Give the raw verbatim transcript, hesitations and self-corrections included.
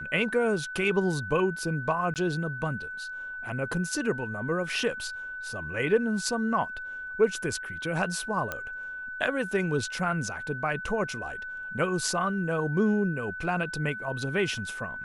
Anchors, cables, boats, and barges in abundance, and a considerable number of ships, some laden and some not, which this creature had swallowed. Everything was transacted by torchlight, no sun, no moon, no planet to make observations from.